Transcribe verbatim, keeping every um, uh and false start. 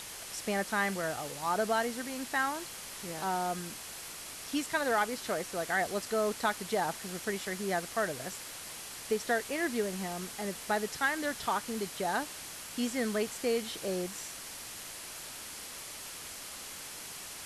span of time where a lot of bodies are being found. Yeah. Um, he's kind of their obvious choice. They're like, all right, let's go talk to Jeff because we're pretty sure he has a part of this. They start interviewing him, and it's, by the time they're talking to Jeff, he's in late-stage AIDS.